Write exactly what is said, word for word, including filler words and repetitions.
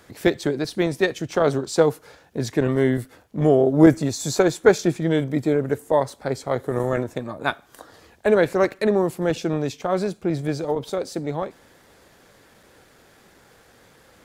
fit to it. This means the actual trouser itself is going to move more with you, so, so especially if you're going to be doing a bit of fast-paced hiking or anything like that. Anyway, if you'd like any more information on these trousers, please visit our website, Simply Hike.